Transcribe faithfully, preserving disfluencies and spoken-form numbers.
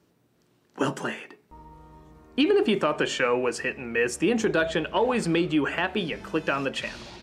Well played. Even if you thought the show was hit and miss, the introduction always made you happy you clicked on the channel.